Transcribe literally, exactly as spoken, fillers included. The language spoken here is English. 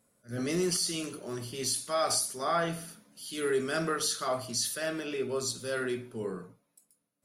Reminiscing on his past life, he remembers how his family was very poor.